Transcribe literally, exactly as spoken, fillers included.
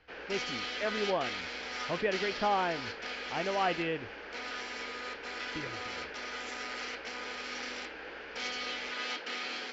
Thank you, everyone. Hope you had a great time. I know I did. See you.